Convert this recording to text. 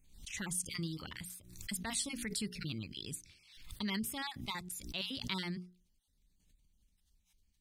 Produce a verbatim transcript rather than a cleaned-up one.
trust in the U S, especially for two communities. AMEMSA, that's A M